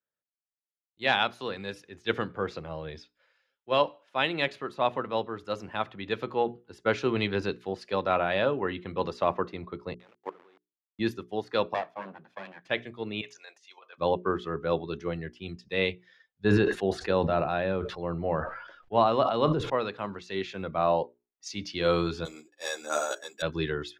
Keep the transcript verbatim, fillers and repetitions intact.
Yeah, absolutely. And this it's different personalities. Well, finding expert software developers doesn't have to be difficult, especially when you visit fullscale dot io, where you can build a software team quickly and affordably. Use the Fullscale platform to define your technical needs and then see what developers are available to join your team today. Visit fullscale dot io to learn more. Well, I, lo- I love this part of the conversation about C T Os and and uh, and dev leaders.